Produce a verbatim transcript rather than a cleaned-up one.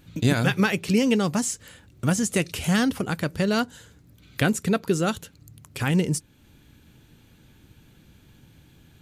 Ja. Mal, mal erklären genau, was, was ist der Kern von A Cappella? Ganz knapp gesagt, keine Instrumente.